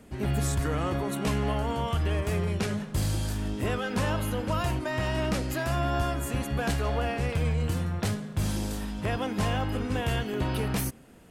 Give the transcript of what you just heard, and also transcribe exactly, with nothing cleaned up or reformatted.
If the struggle's one more day, heaven helps the white man who turns his back away. Heaven help the man who gets